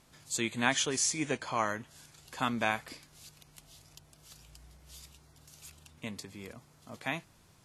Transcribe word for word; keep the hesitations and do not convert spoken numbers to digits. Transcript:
So you can actually see the card come back into view. Okay?